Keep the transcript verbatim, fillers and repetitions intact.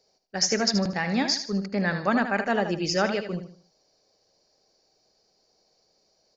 Les seves muntanyes contenen bona part de la divisòria continental.